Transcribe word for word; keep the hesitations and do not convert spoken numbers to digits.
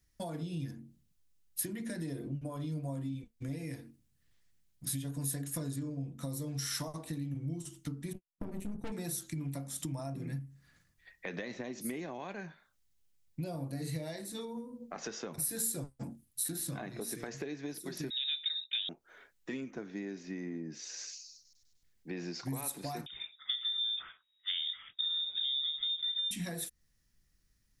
Uma horinha, sem brincadeira, uma horinha, uma horinha e meia, você já consegue fazer um, causar um choque ali no músculo, principalmente no começo, que não está acostumado, né? É dez reais meia hora? Não, dez reais eu... A sessão. A sessão. sessão. Ah, então você faz três vezes por semana. trinta vezes... Vezes quatro? vinte reais.